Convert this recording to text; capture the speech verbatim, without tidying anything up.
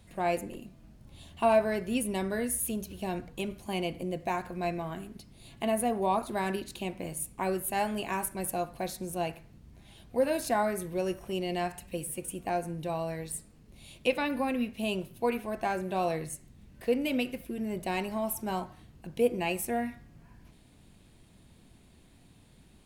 surprise me. However, these numbers seemed to become implanted in the back of my mind, and as I walked around each campus, I would silently ask myself questions like, were those showers really clean enough to pay sixty thousand dollars? If I'm going to be paying forty-four thousand dollars, couldn't they make the food in the dining hall smell a bit nicer?